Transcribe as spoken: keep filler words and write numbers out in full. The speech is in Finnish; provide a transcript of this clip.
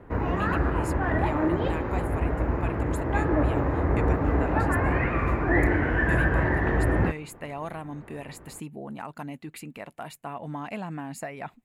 minimalismi. Ja nyt nämä kaiffarit, pari tämmöistä tyyppiä, hypännyt tällaisista hyvin palkatuista töistä ja oravan pyörästä sivuun ja alkaneet yksinkertaistaa omaa elämäänsä ja